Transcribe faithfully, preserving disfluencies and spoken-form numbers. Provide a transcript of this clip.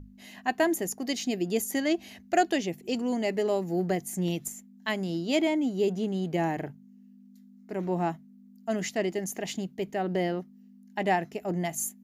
A tam se skutečně vyděsili, protože v iglu nebylo vůbec nic. Ani jeden jediný dar. Proboha, on už tady ten strašný pytel byl a dárky odnes.